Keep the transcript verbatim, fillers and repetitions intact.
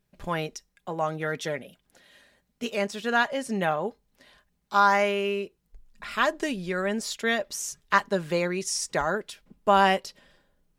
point along your journey? The answer to that is no. I had the urine strips at the very start, but